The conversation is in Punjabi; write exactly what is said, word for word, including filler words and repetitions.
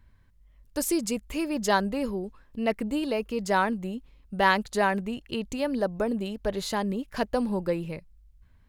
ਤੁਸੀਂ ਜਿੱਥੇ ਵੀ ਜਾਂਦੇ ਹੋ, ਨਕਦੀ ਲੈ ਕੇ ਜਾਣ ਦੀ, ਬੈਂਕ ਜਾਣ ਦੀ, ਏ ਟੀ ਐੱਮ ਲੱਭਣ ਦੀ ਪਰੇਸ਼ਾਨੀ ਖ਼ਤਮ ਹੋ ਗਈ ਹੈ।